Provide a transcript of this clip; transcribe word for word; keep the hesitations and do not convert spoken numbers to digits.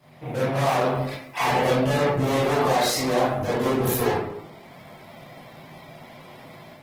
Bernal had a male Diego Garcia the day before.